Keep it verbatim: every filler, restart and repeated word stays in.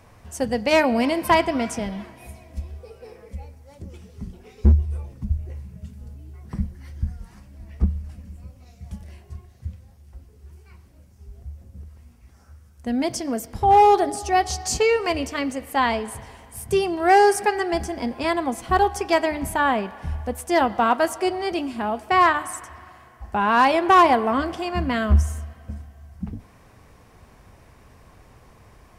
So the bear went inside the mitten. The mitten was pulled and stretched too many times its size. Steam rose from the mitten and animals huddled together inside, but still Baba's good knitting held fast. By and by along came a mouse.